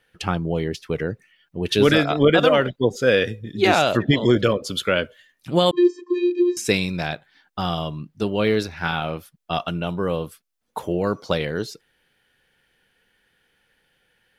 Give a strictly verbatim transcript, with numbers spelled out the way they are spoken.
Time Warriors Twitter, which is what did, uh, what did the article say? Yeah, just for people well, who don't subscribe. Well, basically saying that um, the Warriors have uh, a number of core players